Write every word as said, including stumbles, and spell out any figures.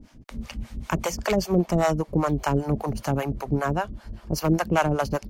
Atès que l'esmentada documental no constava impugnada, es van declarar les